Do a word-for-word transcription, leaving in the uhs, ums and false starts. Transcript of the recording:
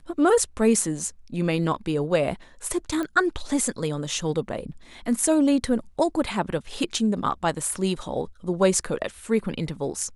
But most braces, you may not be aware, slip down unpleasantly on the shoulder blade, and so lead to an awkward habit of hitching them up by the sleeve hole of the waistcoat at frequent intervals.